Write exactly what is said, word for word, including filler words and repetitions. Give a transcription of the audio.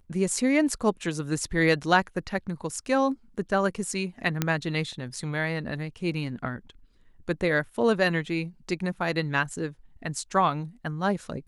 The Assyrian sculptures of this period lack the technical skill, the delicacy, and imagination of Sumerian and Akkadian art, but they are full of energy, dignified and massive, and strong and lifelike.